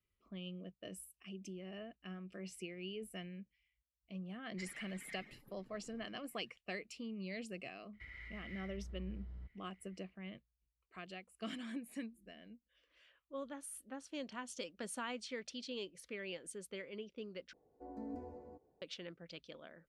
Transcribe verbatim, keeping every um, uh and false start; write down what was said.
playing with this idea um, for a series and and yeah, and just kind of stepped full force into that. And that was like thirteen years ago. Yeah, now there's been lots of different projects going on since then. Well, that's that's fantastic. Besides your teaching experience, is there anything that fiction in particular?